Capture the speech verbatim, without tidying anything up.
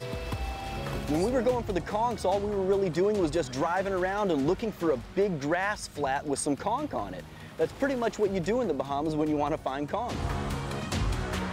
When we were going for the conchs, all we were really doing was just driving around and looking for a big grass flat with some conch on it. That's pretty much what you do in the Bahamas when you want to find conch.